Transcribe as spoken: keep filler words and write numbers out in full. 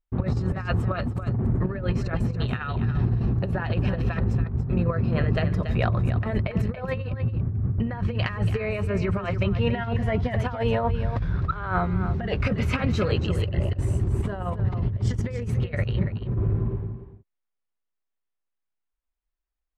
which is that's what's what really stressing me out, is that it can affect me working in the dental field. And it's really nothing as serious as you're probably thinking now, because I can't tell you, um, but it could potentially be serious. So it's just very scary.